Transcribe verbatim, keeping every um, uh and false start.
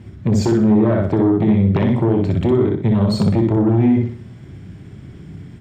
And certainly, yeah, if they were being bankrolled to do it, you know, some people really